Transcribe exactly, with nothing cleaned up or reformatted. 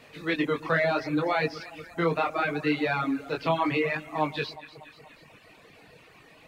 really good crowds, and the way it's built up over the um, the time here, I'm just